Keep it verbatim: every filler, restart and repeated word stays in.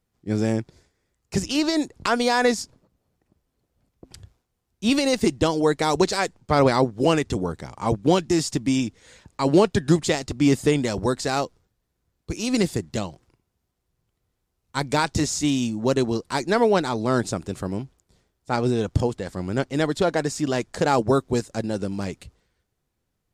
You know what I'm saying? Because even, I'll be honest, even if it don't work out, which I, by the way, I want it to work out. I want this to be, I want the group chat to be a thing that works out. But even if it don't, I got to see what it will. I, number one, I learned something from him. So I was able to post that from him. And number two, I got to see, like, could I work with another mic?